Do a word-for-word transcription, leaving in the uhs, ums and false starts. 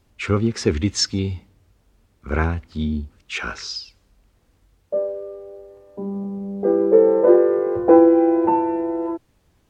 Člověk se vždycky vrátí včas.